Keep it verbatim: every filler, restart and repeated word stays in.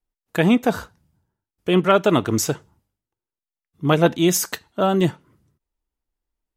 Cahintach, ben bradan agamsa. Mailad isk, anya.